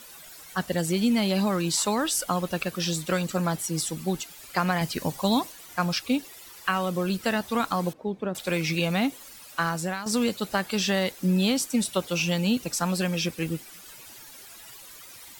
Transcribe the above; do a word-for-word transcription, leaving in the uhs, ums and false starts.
A teraz jediné jeho resource, alebo tak akože zdroj informácií sú buď kamaráti okolo, kamošky, alebo literatúra, alebo kultúra, v ktorej žijeme. A zrazu je to také, že nie je s tým stotožnený, tak samozrejme, že prídu